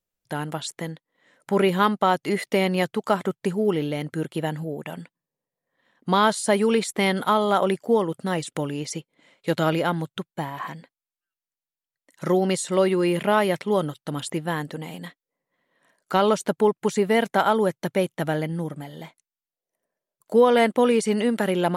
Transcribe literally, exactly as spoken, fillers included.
taan vasten, puri hampaat yhteen ja tukahdutti huulilleen pyrkivän huudon. Maassa julisteen alla oli kuollut naispoliisi, jota oli ammuttu päähän. Ruumis lojui raajat luonnottomasti vääntyneinä. Kallosta pulppusi verta aluetta peittävälle nurmelle. Kuolleen poliisin ympärillä